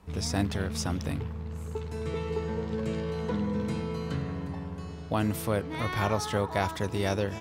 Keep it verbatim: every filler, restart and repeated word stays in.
the center of something. One foot or paddle stroke after the other.